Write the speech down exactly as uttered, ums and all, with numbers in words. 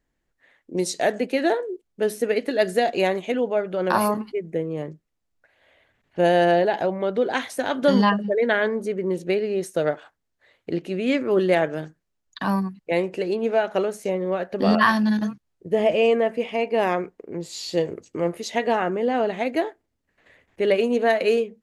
مش قد كده، بس بقية الأجزاء يعني حلو برضو، أنا بحبه اه. جدا يعني. فلا هما دول أحسن أفضل لا. مسلسلين عندي بالنسبة لي الصراحة، الكبير واللعبة. اه. يعني تلاقيني بقى خلاص يعني وقت لا بقى انا. زهقانة في حاجة عم- مش ما فيش حاجة هعملها ولا حاجة، تلاقيني بقى إيه